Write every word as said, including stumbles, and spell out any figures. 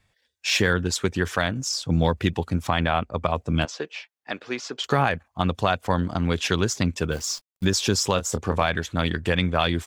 Share this with your friends so more people can find out about the message. And please subscribe on the platform on which you're listening to this. This just lets the providers know you're getting value